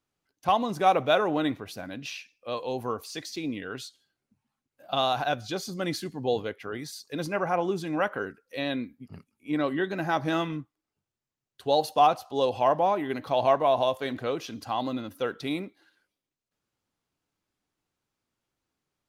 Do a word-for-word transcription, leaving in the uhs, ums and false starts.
Tomlin's got a better winning percentage uh, over sixteen years, uh, has just as many Super Bowl victories, and has never had a losing record. And, you know, you're going to have him twelve spots below Harbaugh. You're going to call Harbaugh a Hall of Fame coach and Tomlin in the thirteen.